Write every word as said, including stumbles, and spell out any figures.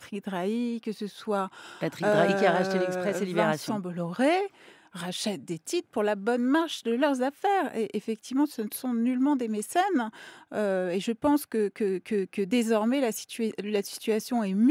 Patrick Drahi, que ce soit Patrick Drahi euh, qui a racheté l'Express et Libération. Vincent Bolloré rachètent des titres pour la bonne marche de leurs affaires. Et effectivement, ce ne sont nullement des mécènes. Euh, et je pense que, que, que, que désormais, la, situa- la situation est mieux.